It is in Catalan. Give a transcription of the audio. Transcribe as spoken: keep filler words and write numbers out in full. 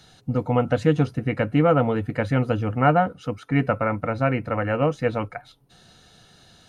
Documentació justificativa de modificacions de jornada, subscrita per empresari i treballador si és el cas.